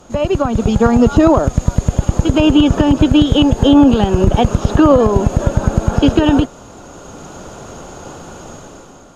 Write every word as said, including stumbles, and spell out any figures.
Baby going to be during the tour? The baby is going to be in England at school. She's going to be